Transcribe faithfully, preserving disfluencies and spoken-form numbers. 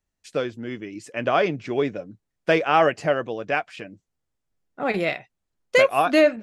those movies and I enjoy them. They are a terrible adaptation. Oh yeah, they're I, they're